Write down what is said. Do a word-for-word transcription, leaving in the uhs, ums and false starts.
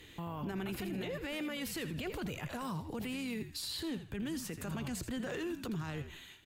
Ja, när man inte för nu är man ju sugen på det. Ja, och det är ju supermysigt att man kan sprida ut de här